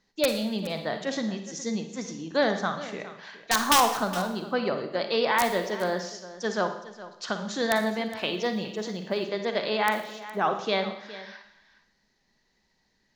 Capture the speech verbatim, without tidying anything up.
电影里面的，就是你只是你自己一个人上去，然后可能你会有一个 A I 的这个这种程式在那边陪着你，就是你可以跟这个 A I 聊天。